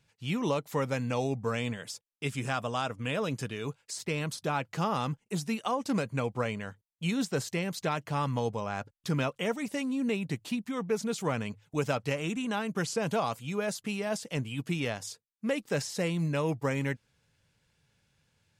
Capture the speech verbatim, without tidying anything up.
You look for the no-brainers. If you have a lot of mailing to do, Stamps dot com is the ultimate no-brainer. Use the Stamps dot com mobile app to mail everything you need to keep your business running with up to eighty-nine percent off U S P S and U P S. Make the same no-brainer.